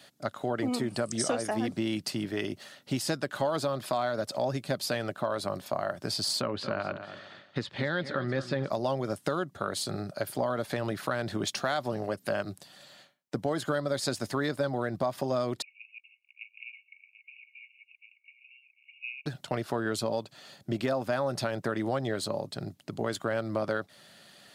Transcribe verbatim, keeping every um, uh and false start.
according mm, to W I V B so T V. He said the car's on fire. That's all he kept saying, the car's on fire. This is so, so sad. sad. His parents, His parents are missing, are missing, along with a third person, a Florida family friend who was traveling with them. The boy's grandmother says the three of them were in Buffalo, twenty-four years old, Miguel Valentine, thirty-one years old. And the boy's grandmother